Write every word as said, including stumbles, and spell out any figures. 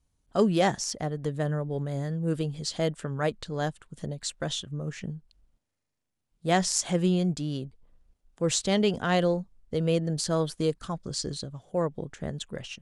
"Oh, yes," added the venerable man, moving his head from right to left with an expressive motion. "Yes, heavy indeed, for standing idle, they made themselves the accomplices of a horrible transgression."